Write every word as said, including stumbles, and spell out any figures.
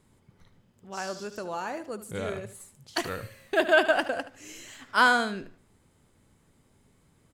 Wild with a Y? Let's do yeah, this. Sure. um,